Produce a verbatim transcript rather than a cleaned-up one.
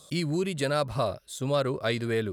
ఈ ఊరి జనాభా సుమారు ఐదు వేలు.